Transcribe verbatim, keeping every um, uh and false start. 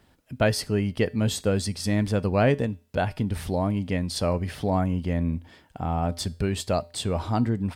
basically get most of those exams out of the way, then back into flying again. So I'll be flying again uh, to boost up to one hundred